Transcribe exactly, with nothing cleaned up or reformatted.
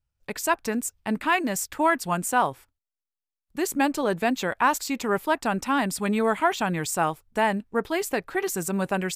acceptance, and kindness towards oneself. This mental adventure asks you to reflect on times when you were harsh on yourself, then replace that criticism with understanding.